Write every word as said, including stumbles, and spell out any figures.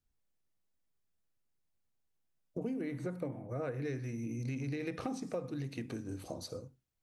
Oui, oui, exactement. Voilà. Il est, il est- il est- il est principal de l'équipe de France, hein.